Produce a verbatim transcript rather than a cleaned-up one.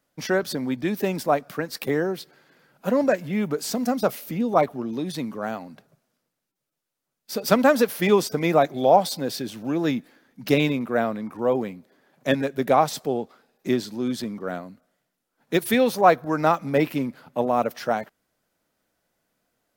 trips and we do things like Prince Cares, I don't know about you, but sometimes I feel like we're losing ground. So sometimes it feels to me like lostness is really gaining ground and growing, and that the gospel is losing ground. It feels like we're not making a lot of traction.